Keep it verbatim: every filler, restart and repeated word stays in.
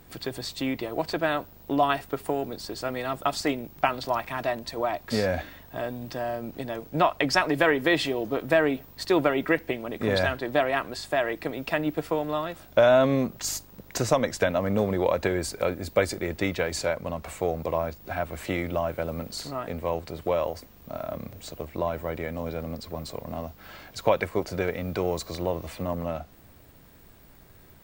of a studio. What about live performances? I mean, I've, I've seen bands like Add N to X. Yeah. And, um, you know, not exactly very visual, but very, still very gripping when it comes yeah. down to it, very atmospheric. I mean, can you perform live? Um, to some extent. I mean, normally what I do is, uh, is basically a D J set when I perform, but I have a few live elements right. involved as well. Um, sort of live radio noise elements of one sort or another. It's quite difficult to do it indoors because a lot of the phenomena